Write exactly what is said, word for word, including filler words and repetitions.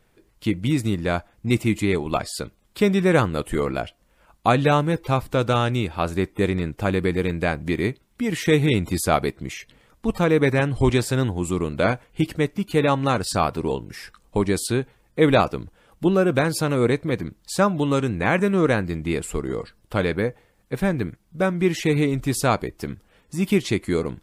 ki biiznillah neticeye ulaşsın. Kendileri anlatıyorlar. Allame Taftadani Hazretlerinin talebelerinden biri bir şeyhe intisap etmiş. Bu talebeden hocasının huzurunda hikmetli kelamlar sadır olmuş. Hocası, evladım bunları ben sana öğretmedim, sen bunları nereden öğrendin diye soruyor. Talebe, efendim ben bir şeyhe intisap ettim, zikir çekiyorum,